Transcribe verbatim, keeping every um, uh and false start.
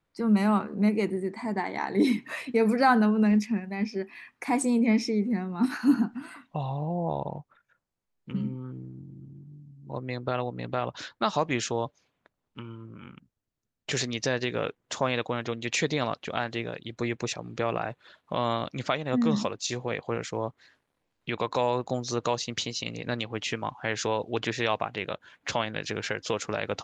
就没有没给自己太大压力，也不知道能不能成，但是开心一天是一天嘛。哦，嗯嗯，我明白了，我明白了。那好比说，嗯，就是你在这个创业的过程中，你就确定了，就按这个一步一步小目标来。嗯、你发现了一个更好嗯。的机会，或者说有个高工资、高薪聘请你，那你会去吗？还是说我就是要把这个创业的这个事儿做出来一个